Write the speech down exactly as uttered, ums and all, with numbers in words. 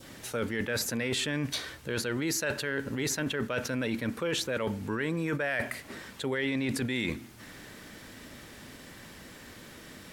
of your destination, there's a recenter, recenter button that you can push that'll bring you back to where you need to be.